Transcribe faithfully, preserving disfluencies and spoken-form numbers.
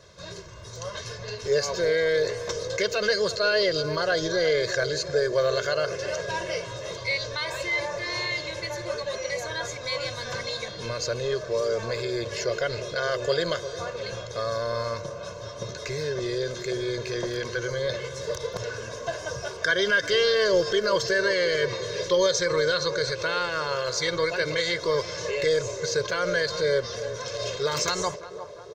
Este, ¿qué tan lejos está el mar ahí de Jalisco, de Guadalajara? El más cerca, yo pienso que como tres horas y media, Manzanillo. Manzanillo, Michoacán, ah, Colima. Ah, qué bien, qué bien, qué bien. Pero mire, Karina, ¿qué opina usted de todo ese ruidazo que se está haciendo ahorita en México, que se están este, lanzando